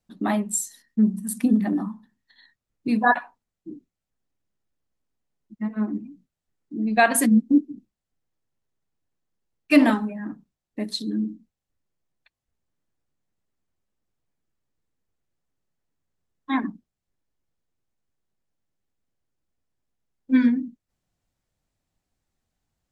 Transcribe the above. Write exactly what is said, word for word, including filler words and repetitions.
Meins, hm, das ging dann noch. Wie war, ja, wie war das in Genau, ja. Bachelor. Ah. Mhm.